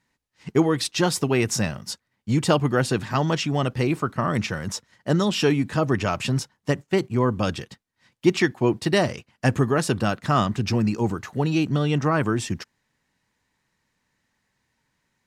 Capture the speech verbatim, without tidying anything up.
It works just the way it sounds. You tell Progressive how much you want to pay for car insurance, and they'll show you coverage options that fit your budget. Get your quote today at Progressive dot com to join the over twenty-eight million drivers who...